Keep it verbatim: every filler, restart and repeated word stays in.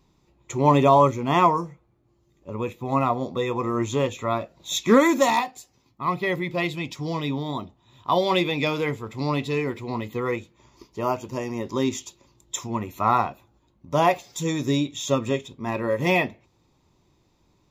twenty dollars an hour, at which point I won't be able to resist, right? Screw that! I don't care if he pays me twenty-one. I won't even go there for twenty-two or twenty-three. They'll have to pay me at least twenty-five. Back to the subject matter at hand.